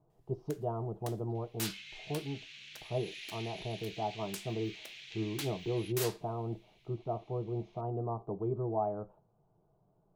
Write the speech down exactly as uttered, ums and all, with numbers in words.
to sit down with one of the more important players on that Panthers back line, somebody who, you know, Bill Zito found Gustav Forsling, signed him off the waiver wire.